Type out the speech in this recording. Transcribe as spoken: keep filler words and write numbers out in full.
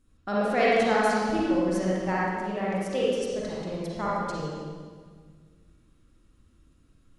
I'm afraid the Charleston people resent the fact that the United States is protecting its property.